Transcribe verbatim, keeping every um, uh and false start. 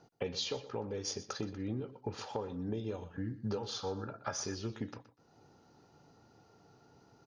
Elle surplombait cette tribune, offrant une meilleure vue d'ensemble à ses occupants.